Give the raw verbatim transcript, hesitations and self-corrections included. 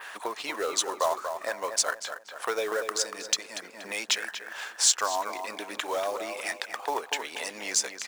Musical heroes were Bach and Mozart, for they represented to him nature, strong individuality, and poetry in music.